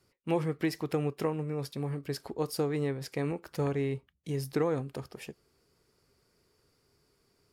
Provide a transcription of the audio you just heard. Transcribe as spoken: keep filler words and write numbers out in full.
Môžeme prísť ku tomu trónu milosti, môžeme prísť ku Otcovi nebeskému, ktorý je zdrojom tohto všetkého.